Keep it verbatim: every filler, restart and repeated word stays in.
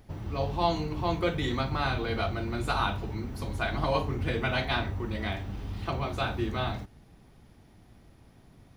เราห้องห้องก็ดีมากๆเลยแบบมันมันสะอาดผมสงสัยมากว่าคุณเทรนพนักงานของคุณยังไงทำความสะอาดดีมาก